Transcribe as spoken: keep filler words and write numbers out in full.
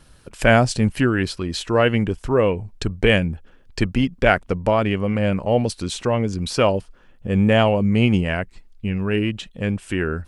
but fast and furiously striving to throw, to bend, to beat back the body of a man almost as strong as himself, and now a maniac in rage and fear.